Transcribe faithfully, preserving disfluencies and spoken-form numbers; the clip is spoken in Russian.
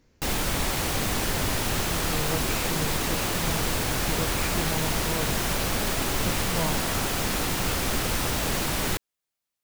Вообще, вообще, вообще,